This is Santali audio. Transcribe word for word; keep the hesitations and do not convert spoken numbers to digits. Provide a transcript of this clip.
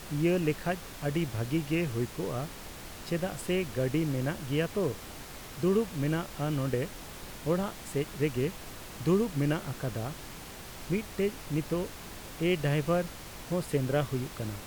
ᱤᱭᱟᱹ ᱞᱮᱠᱷᱟᱡ ᱟᱹᱰᱤ ᱵᱷᱟᱹᱜᱤ ᱜᱮ ᱦᱩᱭ ᱠᱚᱜᱼᱟ ᱪᱮᱫᱟᱜ ᱥᱮ ᱜᱟᱹᱰᱤ ᱢᱮᱱᱟᱜ ᱜᱮᱭᱟ ᱛᱚ ᱫᱩᱲᱩᱵ ᱢᱮᱱᱟᱜᱼᱟ ᱱᱚᱰᱮ ᱚᱲᱟᱜ ᱥᱮᱡ ᱨᱮᱜᱮ ᱫᱩᱲᱩᱵ ᱢᱮᱱᱟᱜ ᱟᱠᱟᱫᱟ ᱢᱤᱫᱴᱮᱡ ᱱᱤᱛᱚᱜ ᱮ ᱰᱨᱟᱭᱵᱷᱟᱨ ᱦᱚᱸ ᱥᱮᱸᱫᱽᱨᱟ ᱦᱩᱭᱩᱜ ᱠᱟᱱᱟ ᱾